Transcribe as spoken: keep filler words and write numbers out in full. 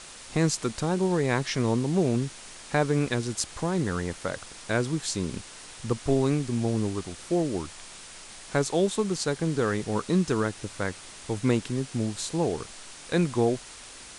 hence the tidal reaction on the Moon having as its primary effect, as we've seen, the pulling the Moon a little forward, has also the secondary or indirect effect of making it move slower and go